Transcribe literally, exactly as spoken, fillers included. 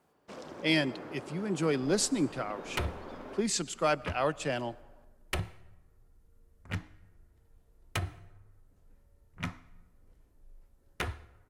And if you enjoy listening to our show, please subscribe to our channel.